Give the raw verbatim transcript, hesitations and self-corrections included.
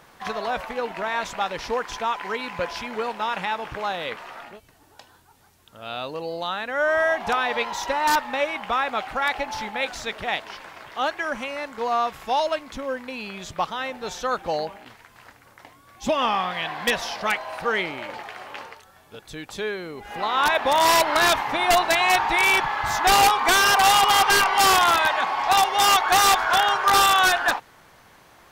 To the left field grass by the shortstop Reed, but she will not have a play. A little liner, diving stab made by McCracken. She makes the catch. Underhand glove falling to her knees behind the circle. Swung and missed, strike three. The two two, fly ball left field and deep. Snow got all of that one. A walk-off home run.